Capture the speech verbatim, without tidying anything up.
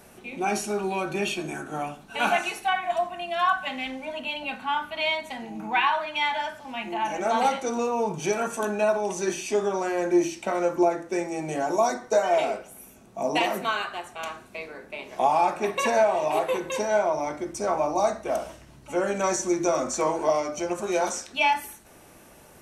Nice little audition there, girl. It was like you started opening up and then really gaining your confidence and growling at us. Oh my God! And I, I like the little Jennifer Nettles-ish, Sugarland-ish kind of like thing in there. I like that. I that's like... not. That's my favorite band. I could tell. I could tell. I could tell. I like that. Very nicely done. So, uh, Jennifer, yes. Yes.